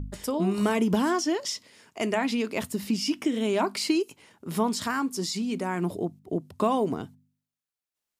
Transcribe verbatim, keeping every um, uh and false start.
Toch? Maar die basis, en daar zie je ook echt de fysieke reactie van schaamte, zie je daar nog op, op komen.